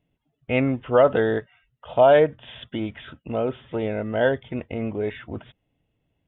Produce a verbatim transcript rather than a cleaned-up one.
In Brother, Clyde speaks mostly in American English with